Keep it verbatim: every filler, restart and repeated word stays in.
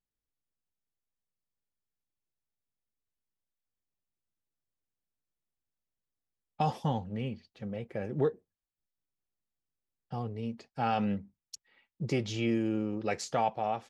Oh, neat. Jamaica. We're oh, neat. Um, did you like stop off